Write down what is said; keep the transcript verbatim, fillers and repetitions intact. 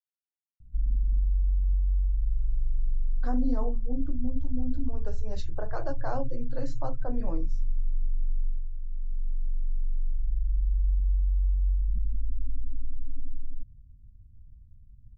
Caminhão, muito, muito, muito, muito. Assim, acho que para cada carro tem três, quatro caminhões.